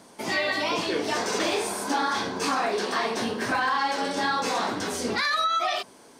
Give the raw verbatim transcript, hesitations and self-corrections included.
This my party, I can cry when I want to.